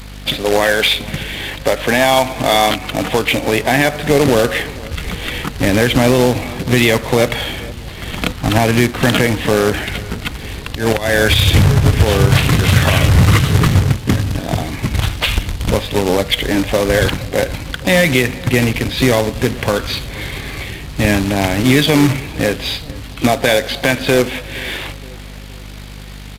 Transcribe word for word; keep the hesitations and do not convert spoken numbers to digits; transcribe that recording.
to the wires. But for now, um, unfortunately, I have to go to work. And there's my little video clip on how to do crimping for your wires for your car. And, um, plus a little extra info there. But yeah, again, again, you can see all the good parts. And uh, use them. It's not that expensive.